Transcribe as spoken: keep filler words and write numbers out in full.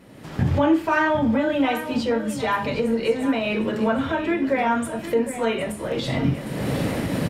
One final really nice feature of this jacket is it is made with one hundred grams of thin slate insulation.